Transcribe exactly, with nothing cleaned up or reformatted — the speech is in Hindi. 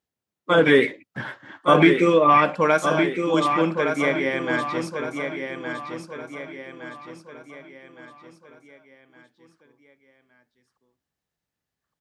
अरे अभी तो आ, थोड़ा सा अभी तो पोस्टपोन कर दिया गया है मैचेस कर दिया गया है मैचेस कर दिया गया है मैचेस कर दिया गया है मैचेस कर दिया गया है मैचेस कर दिया गया है मैचेस को